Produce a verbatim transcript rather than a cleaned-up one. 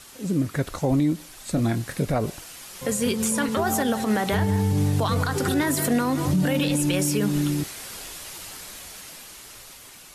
ዝምልከት ክኸውን እዩ ሰናይ ምክትታል እዚ ትሰምዕዎ ዘለኹም መደብ ብቋንቋ ትግርኛ ዝፍኖ ሬድዮ ኤስ ቢ ኤስ እዩ